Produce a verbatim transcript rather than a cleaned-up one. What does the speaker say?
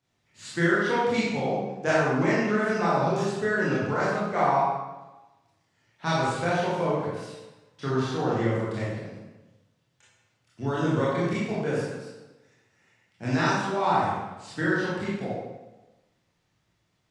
Spiritual people that are wind-driven by the Holy Spirit and the breath of God have a special focus to restore the overtaken. We're in the broken people business. And that's why spiritual people